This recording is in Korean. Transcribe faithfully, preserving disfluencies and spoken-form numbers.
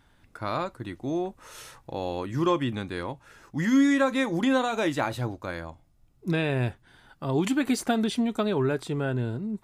그리고 어, 유럽이 있는데요. 유일하게 우리나라가 이제 아시아 국가예요. 네. 어, 우즈베키스탄도 십육 강에 올랐지만은